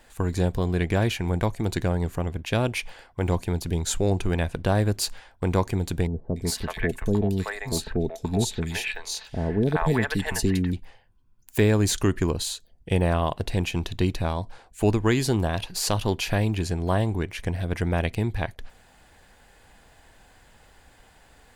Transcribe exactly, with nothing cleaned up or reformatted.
For example, in litigation, when documents are going in front of a judge, when documents are being sworn to in affidavits, when documents are being the subject of court pleadings or court submissions, uh, we have a tendency to be fairly scrupulous in our attention to detail, for the reason that subtle changes in language can have a dramatic impact.